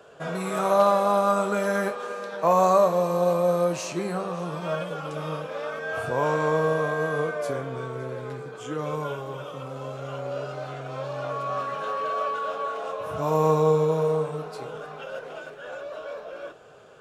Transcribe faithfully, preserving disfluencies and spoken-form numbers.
Niale Ashiana Fatime